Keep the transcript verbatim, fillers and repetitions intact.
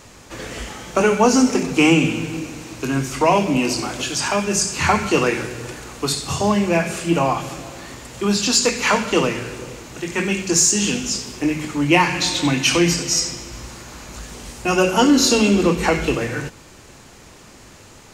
But it wasn't the game that enthralled me as much as how this calculator was pulling that feed off. It was just a calculator, but it could make decisions and it could react to my choices. Now that unassuming little calculator